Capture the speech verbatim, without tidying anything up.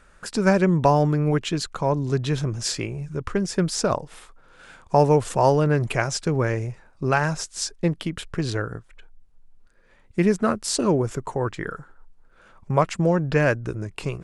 Next to that embalming which is called legitimacy, the prince himself, although fallen and cast away, lasts and keeps preserved. It is not so with the courtier, much more dead than the king.